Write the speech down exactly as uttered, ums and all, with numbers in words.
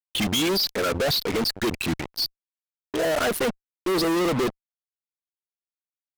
Q Bs and our best against good Q Bs. Yeah, I think there's a little bit